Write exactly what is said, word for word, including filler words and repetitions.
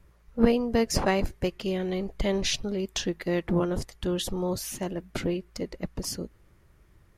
Weinberg's wife Becky unintentionally triggered one of the tour's most celebrated episodes.